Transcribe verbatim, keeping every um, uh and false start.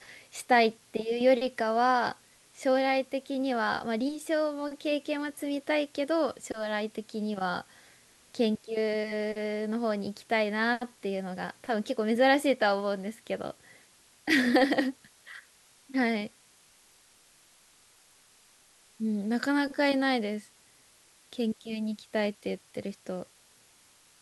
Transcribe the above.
したいっていうよりかは、将来的には、まあ、臨床も経験は積みたいけど、将来的には研究の方に行きたいなっていうのが、多分結構珍しいとは思うんですけど。はい。うん、なかなかいないです。研究に行きたいって言ってる人。